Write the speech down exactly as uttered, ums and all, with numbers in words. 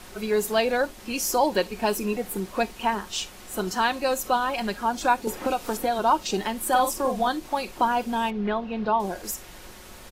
Years later, he sold it because he needed some quick cash. Some time goes by and the contract is put up for sale at auction and sells for one point five nine million dollars.